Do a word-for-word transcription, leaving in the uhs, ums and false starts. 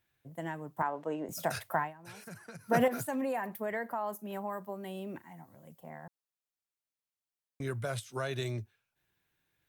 then I would probably start to cry almost. But if somebody on Twitter calls me a horrible name, I don't really care. Your best writing